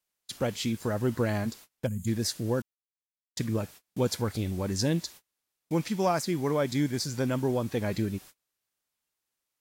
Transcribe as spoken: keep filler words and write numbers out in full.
spreadsheet for every brand that I do this for to be like, what's working and what isn't. When people ask me, what do I do? This is the number one thing I do.